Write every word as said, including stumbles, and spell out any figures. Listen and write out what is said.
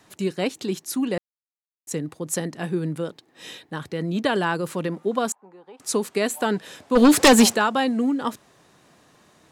die rechtlich zulässig zehn Prozent erhöhen wird. Nach der Niederlage vor dem obersten Gerichtshof gestern beruft er sich dabei nun auf